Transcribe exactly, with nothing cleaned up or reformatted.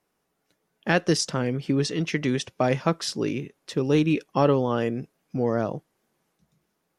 At this time he was introduced by Huxley to Lady Ottoline Morrell.